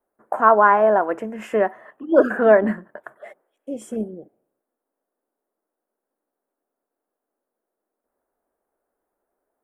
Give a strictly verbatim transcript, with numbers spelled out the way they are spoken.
夸歪了，我真的是乐呵呢。谢谢你。